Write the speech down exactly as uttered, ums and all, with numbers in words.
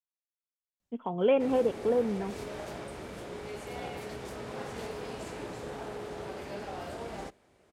มีของเล่นให้เด็กเล่นเนาะ